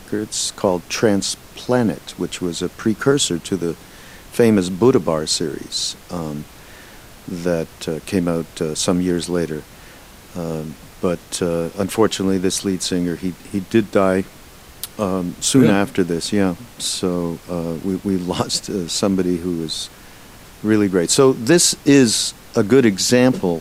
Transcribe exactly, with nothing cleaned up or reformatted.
records called Transplanet, which was a precursor to the famous Buddha Bar series um, that uh, came out uh, some years later. Um, but uh, unfortunately, this lead singer, he, he did die um, soon really? after this, yeah. So uh, we, we lost uh, somebody who was really great. So this is a good example